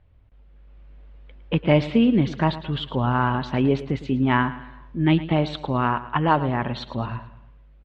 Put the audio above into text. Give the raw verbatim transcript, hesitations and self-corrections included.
Eta ezin eskastuzkoa, saiestezina, nahitaezkoa, ala beharrezkoa.